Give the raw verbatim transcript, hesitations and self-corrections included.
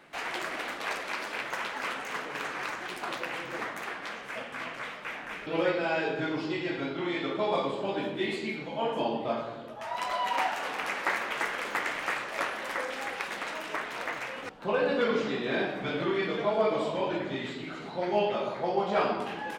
Kolejne wyróżnienie wędruje do koła gospodyń wiejskich w Olmontach. Kolejne wyróżnienie wędruje do koła gospodyń wiejskich w Hołodach, Hołodzianach.